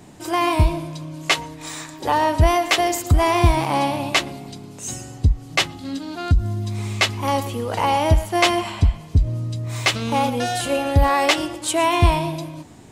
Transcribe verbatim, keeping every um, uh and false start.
Love at first glance. Have you ever had a dream like a trance?